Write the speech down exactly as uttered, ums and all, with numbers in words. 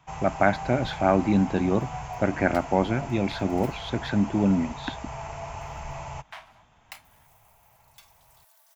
La pasta es fa el dia anterior perquè reposa i els sabors s'accentuen més.